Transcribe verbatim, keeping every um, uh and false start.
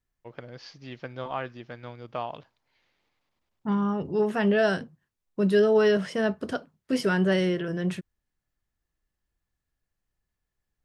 我可能十几分钟、二十几分钟就到了。啊，我反正我觉得我也现在不特不喜欢在伦敦吃。